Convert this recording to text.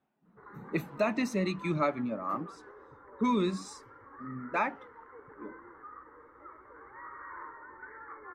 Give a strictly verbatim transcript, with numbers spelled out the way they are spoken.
If that is Eric you have in your arms, who is that?